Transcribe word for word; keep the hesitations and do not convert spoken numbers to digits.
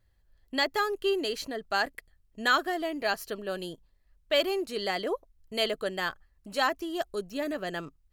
Ntangki national park Nagaland రాష్ట్రంలోని పెరెన్ జిల్లాలో నెలకొన్న జాతీయ ఉద్యానవనం.